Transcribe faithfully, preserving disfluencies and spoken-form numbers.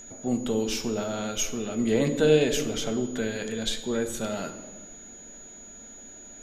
appunto sulla, sull'ambiente, sulla salute e la sicurezza